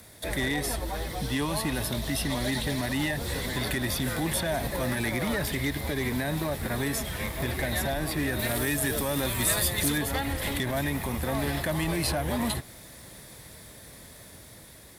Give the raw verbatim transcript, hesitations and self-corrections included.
Que es Dios y la Santísima Virgen María el que les impulsa con alegría a seguir peregrinando a través del cansancio y a través de todas las vicisitudes que van encontrando en el camino, y sabemos